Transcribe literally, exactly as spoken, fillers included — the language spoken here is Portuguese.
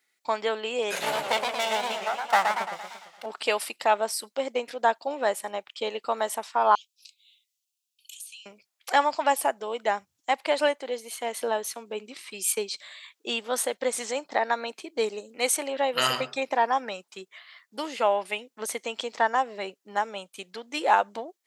Quando eu li ele, eu me matava, porque eu ficava super dentro da conversa, né, porque ele começa a falar assim, é uma conversa doida. É porque as leituras de C S. Lewis são bem difíceis e você precisa entrar na mente dele. Nesse livro aí você tem Aham. que entrar na mente do jovem, você tem que entrar na ve na mente do diabo